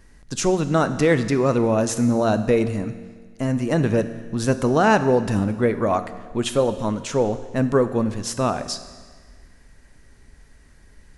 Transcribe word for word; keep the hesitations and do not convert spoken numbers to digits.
The troll did not dare to do otherwise than the lad bade him, and the end of it was that the lad rolled down a great rock, which fell upon the troll and broke one of his thighs.